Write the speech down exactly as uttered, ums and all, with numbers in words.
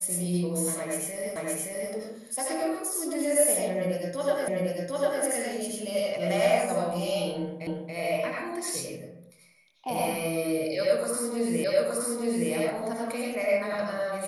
conseguir gostar mais cedo, mais cedo. Só que eu costumo dizer sempre, amiga, toda, amiga, toda vez que a gente leva alguém, é, a conta chega. É, eu, eu costumo dizer, eu, eu costumo dizer, a conta não quer entrega na, na